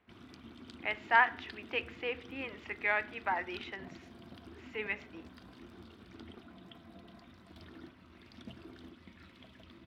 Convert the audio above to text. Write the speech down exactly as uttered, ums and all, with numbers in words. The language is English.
As such, we take safety and security violations seriously.